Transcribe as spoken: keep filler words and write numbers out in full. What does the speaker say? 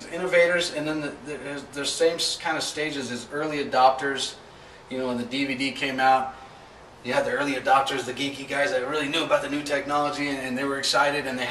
Innovators, and then the, the, the same kind of stages as early adopters. You know, when the D V D came out, you had the early adopters, the geeky guys that really knew about the new technology, and, and they were excited, and they